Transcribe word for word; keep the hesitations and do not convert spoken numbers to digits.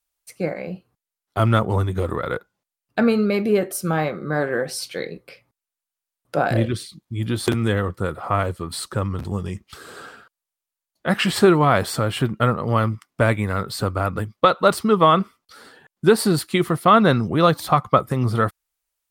scary. I'm not willing to go to Reddit. I mean, maybe it's my murder streak, but you just you just in there with that hive of scum and villainy. Actually, so do I. So I should. I don't know why I'm bagging on it so badly. But let's move on. This is Q for Fun, and we like to talk about things that are